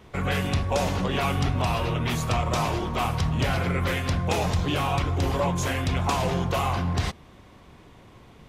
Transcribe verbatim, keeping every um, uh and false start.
Järven pohjan malmista rauta, järven pohjaan uroksen hauta.